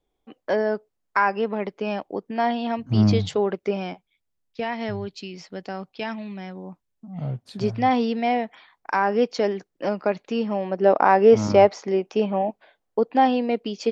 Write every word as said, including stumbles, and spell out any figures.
अ, आगे बढ़ते हैं उतना ही हम पीछे हम्म। छोड़ते हैं। क्या है वो चीज, बताओ क्या हूं मैं वो। अच्छा। जितना ही मैं आगे चल अ, करती हूँ, मतलब आगे हम्म। स्टेप्स लेती हूँ, उतना ही मैं पीछे